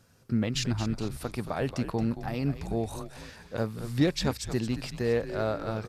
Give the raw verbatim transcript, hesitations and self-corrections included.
Menschenhandel, Vergewaltigung, Einbruch, äh, Wirtschaftsdelikte, äh,